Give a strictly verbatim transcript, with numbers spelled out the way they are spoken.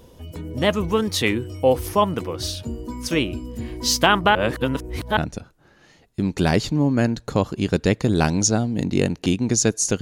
Never run to or from the bus. three. Stand back and the... Im gleichen Moment kroch ihre Decke langsam in die entgegengesetzte